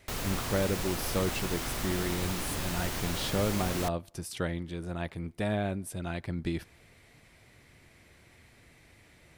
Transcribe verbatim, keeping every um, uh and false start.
incredible social experience, and I can show my love to strangers, and I can dance, and I can be